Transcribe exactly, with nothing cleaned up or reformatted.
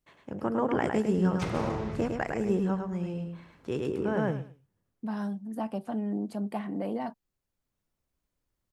Em có nốt lại cái gì không? Có chép lại cái gì không thì chị chịu với. Vâng, ra cái phần trầm cảm đấy là